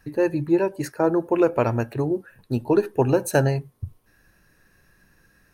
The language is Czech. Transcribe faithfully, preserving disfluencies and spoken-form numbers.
Důležité je vybírat tiskárnu podle parametrů, nikoliv podle ceny.